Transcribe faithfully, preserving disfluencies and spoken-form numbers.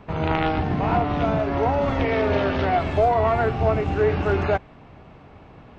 Miles rolling aircraft, four hundred twenty-three percent.